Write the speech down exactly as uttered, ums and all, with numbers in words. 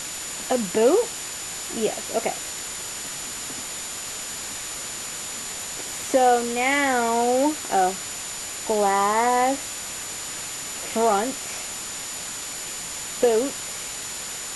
A boat? Yes, okay. So now, oh, glass, front, boat,